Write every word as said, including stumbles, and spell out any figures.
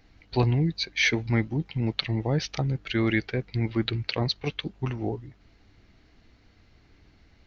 Планується, що в майбутньому трамвай стане пріоритетним видом транспорту у Львові.